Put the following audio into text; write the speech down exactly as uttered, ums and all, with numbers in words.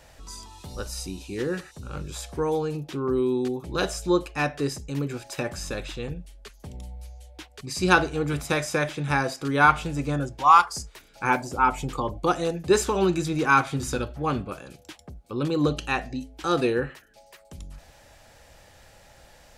Let's see here. I'm just scrolling through. Let's look at this image with text section. You see how the image with text section has three options again as blocks. I have this option called button. This one only gives me the option to set up one button. But let me look at the other.